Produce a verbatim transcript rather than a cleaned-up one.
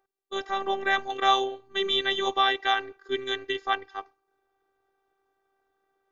เออทางโรงแรมของเราไม่มีนโยบายการคืนเงินรีฟันครับ